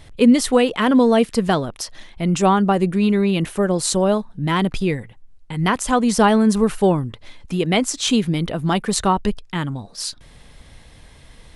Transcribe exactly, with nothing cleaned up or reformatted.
In this way, animal life developed, and drawn by the greenery and fertile soil, man appeared. And that's how these islands were formed, the immense achievement of microscopic animals.